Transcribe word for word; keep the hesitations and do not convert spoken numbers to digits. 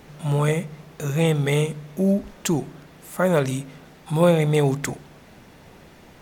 moi remen ou tout. Finally, moi remen ou tout.